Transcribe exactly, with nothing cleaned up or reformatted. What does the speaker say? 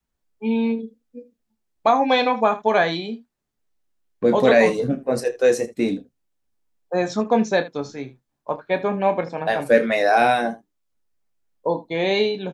Mm, más o menos vas por ahí. Voy por Otro ahí, es un concepto. concepto de ese estilo. Eh, son conceptos, sí. Objetos no, personas La tampoco. enfermedad, Ok, los